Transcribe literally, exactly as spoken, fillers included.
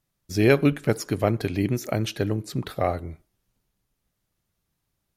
Sehr rückwärtsgewandte Lebenseinstellung zum Tragen.